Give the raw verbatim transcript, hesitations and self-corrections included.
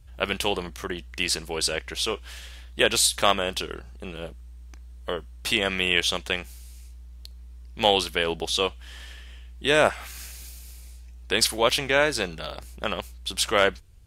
I've been told I'm a pretty decent voice actor. So yeah, just comment or in the or P M me or something. I'm always available. So yeah, thanks for watching, guys, and uh, I don't know, subscribe.